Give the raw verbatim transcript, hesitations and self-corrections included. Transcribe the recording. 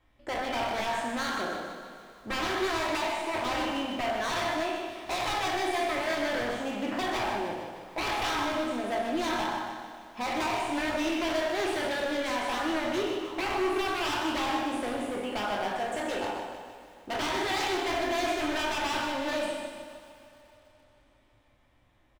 करने का प्रयास ना करें। वाहन की हेडलाइट्स को हाई बीम पर ना रखें, ऐसा करने से टनल में रोशनी बिखर जाती है और सामने कुछ नजर नहीं आता। हेडलाइट्स लो बीम पर रखने से चलने में आसानी होगी और दूसरों को आपकी गाड़ी की सही स्थिति का पता चल सकेगा। बताते चले उत्तर प्रदेश के मुरादाबाद में